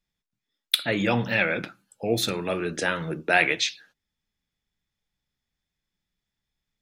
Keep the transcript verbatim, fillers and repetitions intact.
A young Arab, also loaded down with baggage.